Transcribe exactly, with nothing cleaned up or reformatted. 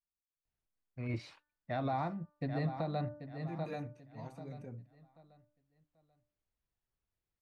ماشي. يلا يا عم، تبدأ انت ولا انا؟ تبدأ انت، لو عايز تبدأ انت.